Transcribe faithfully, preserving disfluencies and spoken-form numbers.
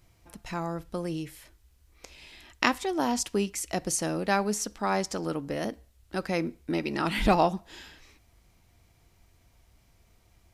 The power of belief. After last week's episode, I was surprised a little bit. Okay, maybe not at all.